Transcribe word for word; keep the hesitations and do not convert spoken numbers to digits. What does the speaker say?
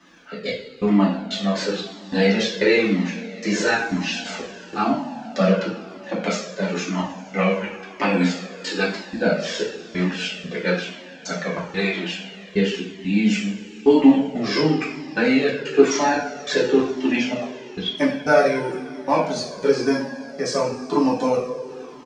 é uma das nossas maneiras, queremos, precisamos não para capacitar os nossos jovens para essas atividades. Eles empregados a cavaleiros, este turismo, todo um conjunto aí que faz o setor do turismo. Dário Lopes, presidente, que é um promotor